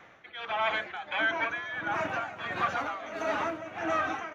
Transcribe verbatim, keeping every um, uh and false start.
কেউ দাঁড়াবেন না, দয়া করে রাস্তার দুই পাশে দাঁড়াবেন।